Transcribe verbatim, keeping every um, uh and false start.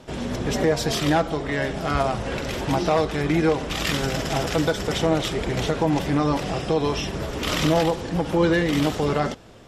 Este asesinato que ha matado, que ha herido eh, a tantas personas y que nos ha conmocionado a todos, no, no puede y no podrá